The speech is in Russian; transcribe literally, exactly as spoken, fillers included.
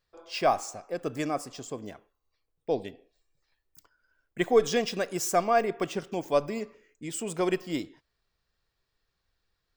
часа. Это двенадцать часов дня. Полдень. Приходит женщина из Самарии, почерпнув воды. Иисус говорит ей: